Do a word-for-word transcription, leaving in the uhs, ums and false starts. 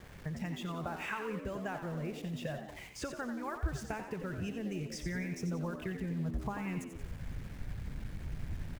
intentional about how we build that relationship. So from your perspective, or even the experience and the work you're doing with clients,